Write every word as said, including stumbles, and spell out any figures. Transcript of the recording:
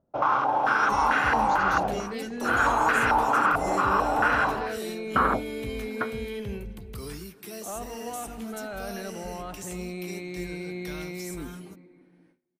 الرحمن الرحيم